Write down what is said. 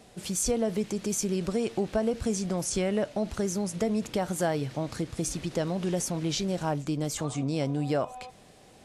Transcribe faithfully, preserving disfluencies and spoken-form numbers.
L'officiel avait été célébré au palais présidentiel en présence d'Hamid Karzai, rentré précipitamment de l'Assemblée générale des Nations unies à New York.